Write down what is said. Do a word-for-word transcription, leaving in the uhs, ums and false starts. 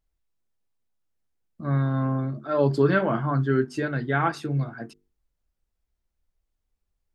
嗯，哎，我昨天晚上就是煎了鸭胸啊，还挺